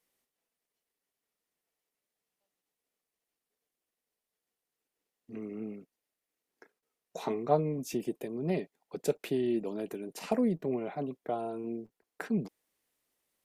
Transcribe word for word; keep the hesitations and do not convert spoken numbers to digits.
음, 관광지이기 때문에 어차피 너네들은 차로 이동을 하니까 큰